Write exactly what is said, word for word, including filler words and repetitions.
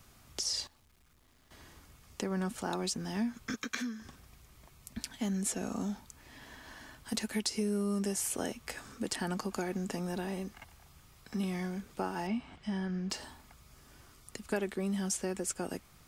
there were no flowers in there. And so I took her to this like botanical garden thing that I nearby, and they've got a greenhouse there that's got like